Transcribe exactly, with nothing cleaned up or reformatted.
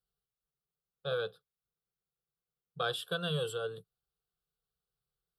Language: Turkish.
Evet. Başka ne özellik?